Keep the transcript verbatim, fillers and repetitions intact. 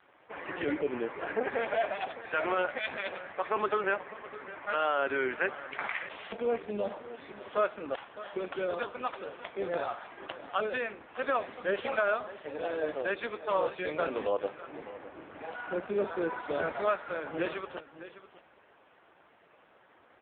여기서 있거든요. 자, 그러면 박수 한번 쳐주세요. 하나, 둘, 셋. 수고하셨습니다. 수고하셨습니다. 수고하셨어요. 끝났어요. 네. 아침 새벽 네 시인가요? 네. 네 시부터 지금까지. 나와다. 네, 수고하셨어요. 수고하셨어요. 네 시부터. 네 시부터.